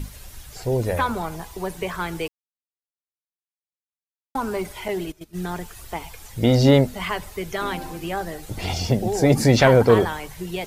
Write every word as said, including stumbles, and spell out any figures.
そうじゃよ。Someone was behind the Someone most holy did not expect. 美人。Perhaps they died with the others. 美人。ついつい喋るとる。Allies who yet